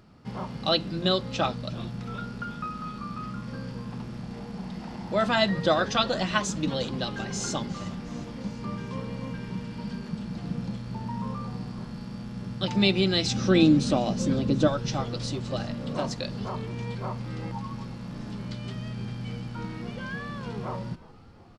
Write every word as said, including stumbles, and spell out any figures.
I like milk chocolate. Or if I have dark chocolate, it has to be lightened up by something. Like maybe a nice cream sauce and like a dark chocolate souffle. That's good.